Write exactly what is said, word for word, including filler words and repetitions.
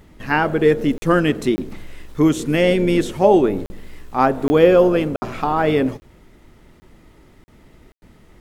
inhabiteth eternity, whose name is holy. I dwell in the high and